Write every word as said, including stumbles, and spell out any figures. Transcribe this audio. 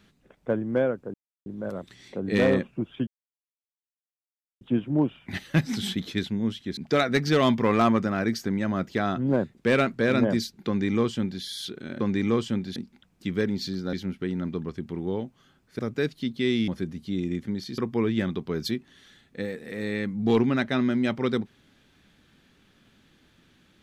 Καλημέρα, καλημέρα. Καλημέρα ε... στους οικισμούς. Στους οικισμούς. Και... Τώρα δεν ξέρω αν προλάβατε να ρίξετε μια ματιά, ναι. πέραν, πέραν ναι. της, των, δηλώσεων της, των δηλώσεων της κυβέρνησης που έγιναν από τον Πρωθυπουργό, θα τέθηκε και η νομοθετική ρύθμιση, η τροπολογία να το πω έτσι. Ε, ε, μπορούμε να κάνουμε μια πρώτη